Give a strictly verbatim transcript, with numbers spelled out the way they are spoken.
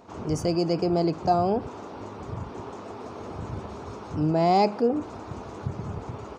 जैसे कि देखिए मैं लिखता हूँ मैक